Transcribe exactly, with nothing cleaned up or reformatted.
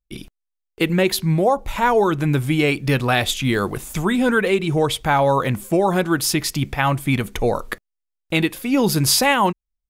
It makes more power than the V eight did last year with three hundred eighty horsepower and four hundred sixty pound-feet of torque. And it feels and sounds